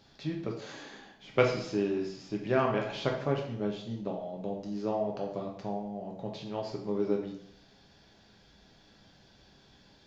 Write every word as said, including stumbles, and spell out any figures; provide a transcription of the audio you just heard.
Tu, parce- je sais pas si c'est si c'est bien, mais à chaque fois je m'imagine dans, dans dix ans, dans vingt ans, en continuant cette mauvaise habitude.